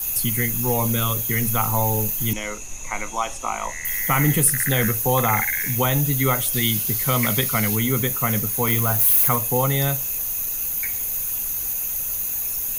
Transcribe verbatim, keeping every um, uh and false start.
So you drink raw milk, you're into that whole, you know, kind of lifestyle. But I'm interested to know before that, when did you actually become a Bitcoiner? Were you a Bitcoiner before you left California?